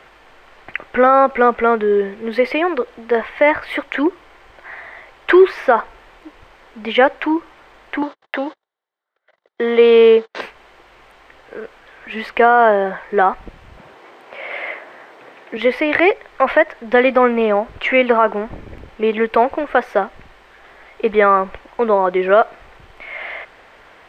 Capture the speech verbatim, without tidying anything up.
Plein, plein, plein de... Nous essayons de, de faire surtout tout ça. Déjà, tout, tout, tout. Les... Jusqu'à euh, là. J'essayerai, en fait, d'aller dans le néant, tuer le dragon. Mais le temps qu'on fasse ça, eh bien, on aura déjà